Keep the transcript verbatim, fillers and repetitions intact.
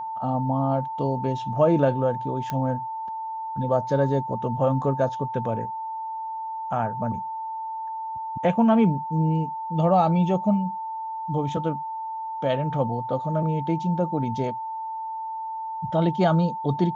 আমার তো বেশ ভয়ই লাগলো আর কি ওই সময়ের, মানে বাচ্চারা যে কত ভয়ঙ্কর কাজ করতে পারে। আর মানে এখন আমি উম, ধরো আমি যখন ভবিষ্যতে প্যারেন্ট হব তখন আমি এটাই চিন্তা করি যে তাহলে কি আমি অতিরিক্ত